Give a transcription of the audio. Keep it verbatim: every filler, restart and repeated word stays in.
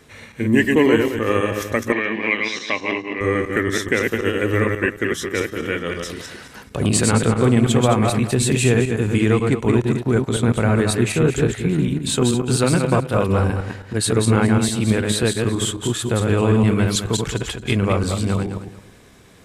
Nikoliv v takovém vztahu k Ruské Evropě, k Ruské federaci. Paní senátorko Němcová, myslíte si, že výroky politiků, jako jsme právě slyšeli před chvílí, jsou zanedbatelné ve srovnání s tím, jak se k Rusku stavělo Německo před invazí?